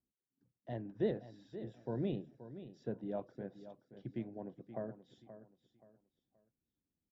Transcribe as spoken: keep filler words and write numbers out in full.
"And this is for me," said the alchemist, keeping one of the parts.